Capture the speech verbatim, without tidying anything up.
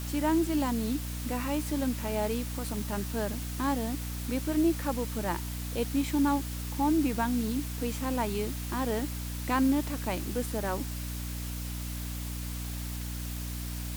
चिरां जिल्लानि गाहाय सोलोंथाइयारि फसंथानफोर आरो बेफोरनि खाबुफोरा एडमिसनाव खम बिबांनि फैसा लायो आरो गाननो थाखाय बोसोराव